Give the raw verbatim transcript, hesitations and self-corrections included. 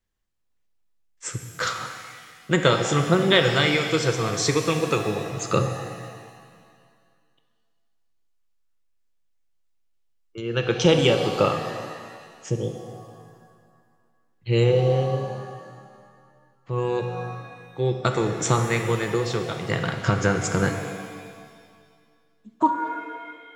そっか。なんか、その考える内容としては、その仕事のことがこうなんですか？えー、なんかキャリアとか、その、へえ、この、こう、あとさんねんごねんどうしようかみたいな感じなんですかね。